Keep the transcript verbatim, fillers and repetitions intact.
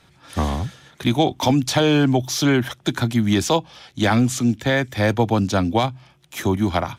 어. 그리고 검찰 몫을 획득하기 위해서 양승태 대법원장과 교류하라.